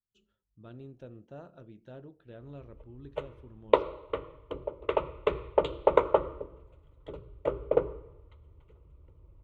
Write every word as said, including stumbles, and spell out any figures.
van intentar evitar-ho creant la República de Formosa.